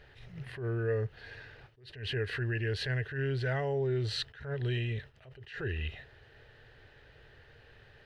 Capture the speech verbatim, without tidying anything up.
For uh, listeners here at Free Radio Santa Cruz, Al is currently up a tree.